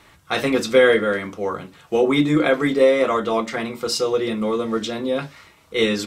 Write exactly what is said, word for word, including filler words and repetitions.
I think it's very, very important. What we do every day at our dog training facility in Northern Virginia is